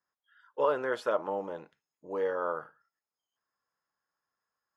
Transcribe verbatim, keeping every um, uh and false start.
Well, and there's that moment where